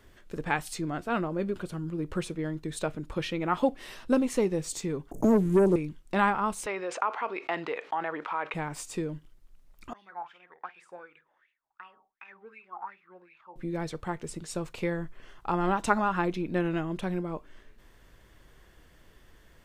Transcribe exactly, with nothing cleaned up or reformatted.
for the past two months. I don't know, maybe because I'm really persevering through stuff and pushing. And I hope, let me say this too. Oh, really? And I, I'll say this, I'll probably end it on every podcast too. Oh my gosh, on every episode. I, I really, I really hope you guys are practicing self-care. Um, I'm not talking about hygiene. No, no, no. I'm talking about